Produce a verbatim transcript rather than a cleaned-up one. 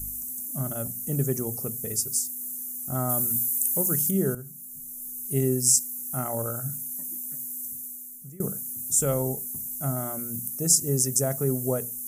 on an individual clip basis. Um, over here is our viewer. So um, this is exactly what